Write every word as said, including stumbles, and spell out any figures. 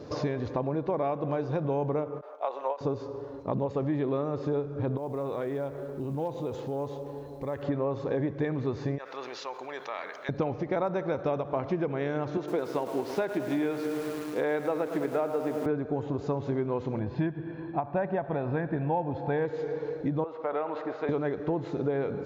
O paciente está monitorado, mas redobra as nossas, a nossa vigilância, redobra aí a, os nossos esforços para que nós evitemos assim a transmissão comunitária. Então, ficará decretada a partir de amanhã a suspensão por sete dias é, das atividades das empresas de construção civil do nosso município, até que apresentem novos testes, e nós esperamos que sejam todos é,